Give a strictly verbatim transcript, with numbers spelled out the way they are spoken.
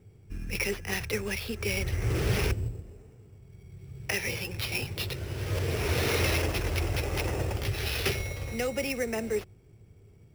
Because after what he did, everything changed. Nobody remembers